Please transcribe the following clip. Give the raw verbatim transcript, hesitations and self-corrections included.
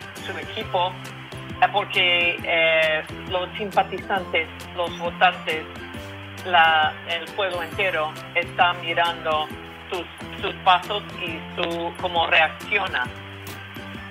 su equipo porque eh, los simpatizantes, los votantes, la, el pueblo entero está mirando sus, sus pasos y su cómo reacciona